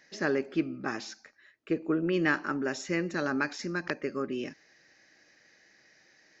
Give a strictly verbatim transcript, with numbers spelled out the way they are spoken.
a l'equip basc, que culmina amb l'ascens a la màxima categoria.